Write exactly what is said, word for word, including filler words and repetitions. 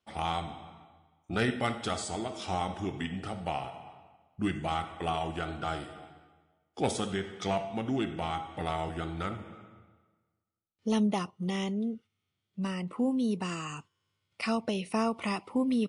พราหมณ์ในปัญจสารคามเพื่อบิณฑบาตด้วยบาตรเปล่าอย่างใดก็เสด็จกลับมาด้วยบาตรเปล่าอย่างนั้นลำดับนั้นมารผู้มีบาปเข้าไปเฝ้าพระผู้มี